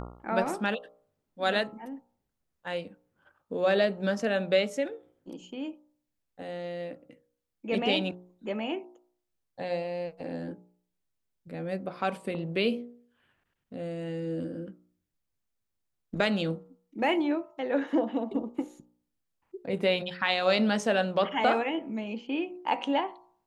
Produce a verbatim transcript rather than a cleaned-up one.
اه. بسملة. ولد. بسملة. ايوه. ولد مثلا باسم. ماشي. آه... ايه جماد. تاني؟ جماد. آه... آه، جماد بحرف الب. آه... بانيو. بانيو، حلو. ايه تاني؟ حيوان مثلا بطة. حيوان، ماشي. أكلة.